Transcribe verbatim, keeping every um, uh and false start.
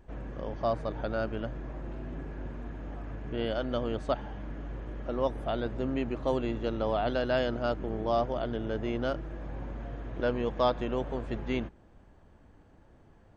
أو خاصة الحنابلة بأنه يصح الوقف على الذمي بقوله جل وعلا لا ينهاكم الله عن الذين لم يقاتلوكم في الدين